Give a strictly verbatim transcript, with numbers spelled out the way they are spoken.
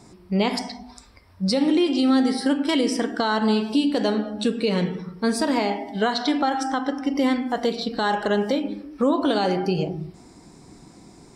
Next, ਜੰਗਲੀ ਜੀਵਾਂ ਦੀ ਸੁਰੱਖਿਆ ਲਈ ਸਰਕਾਰ ਨੇ ਕੀ ਕਦਮ ਚੁੱਕੇ ਹਨ? ਆਨਸਰ ਹੈ ਰਾਸ਼ਟਰੀ ਪਾਰਕ ਸਥਾਪਿਤ ਕੀਤੇ ਹਨ ਅਤੇ ਸ਼ਿਕਾਰ ਕਰਨ ਤੇ ਰੋਕ ਲਗਾ ਦਿੱਤੀ ਹੈ।